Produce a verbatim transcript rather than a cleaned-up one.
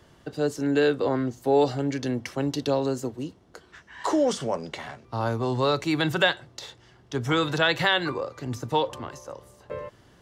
A person live on four hundred twenty dollars a week? Of course one can. I will work even for that, to prove that I can work and support myself.